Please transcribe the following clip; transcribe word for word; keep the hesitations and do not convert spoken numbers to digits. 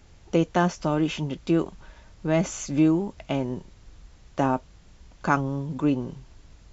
Data Storage Institute West View and Da Kang Green